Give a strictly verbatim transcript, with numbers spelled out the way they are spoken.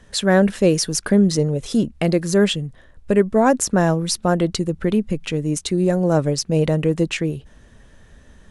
His round face was crimson with heat and exertion, but a broad smile responded to the pretty picture these two young lovers made under the tree.